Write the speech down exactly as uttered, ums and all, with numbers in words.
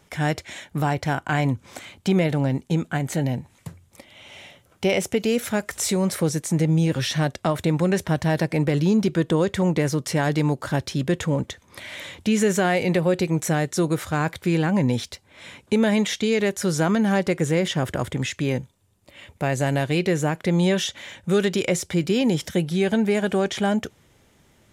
weiter ein. Die Meldungen im Einzelnen. Der S P D-Fraktionsvorsitzende Mirisch hat auf dem Bundesparteitag in Berlin die Bedeutung der Sozialdemokratie betont. Diese sei in der heutigen Zeit so gefragt wie lange nicht. Immerhin stehe der Zusammenhalt der Gesellschaft auf dem Spiel. Bei seiner Rede sagte Mirisch, würde die S P D nicht regieren, wäre Deutschland